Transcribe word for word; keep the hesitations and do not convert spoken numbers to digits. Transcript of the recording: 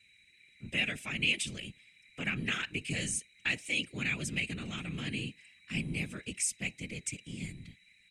better financially, but I'm not, because I think when I was making a lot of money, I never expected it to end.